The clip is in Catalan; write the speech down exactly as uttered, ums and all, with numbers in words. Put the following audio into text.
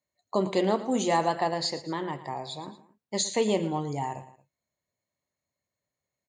Com que no pujava cada setmana a casa, es feien molt llarg.